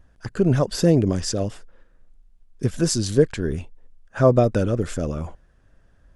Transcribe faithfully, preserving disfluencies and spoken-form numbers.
I couldn't help saying to myself, if this is victory, how about that other fellow?